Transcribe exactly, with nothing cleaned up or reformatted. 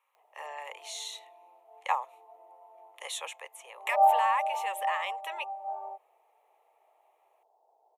äh, ist, ja, das ist schon speziell. Ich glaube, Pflege ist ja das eine.